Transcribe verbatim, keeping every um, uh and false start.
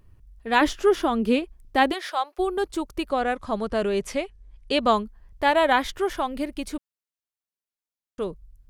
রাষ্ট্রসঙ্ঘে তাদের সম্পূর্ণ চুক্তি করার ক্ষমতা রয়েছে এবং তারা রাষ্ট্রসঙ্ঘের কিছু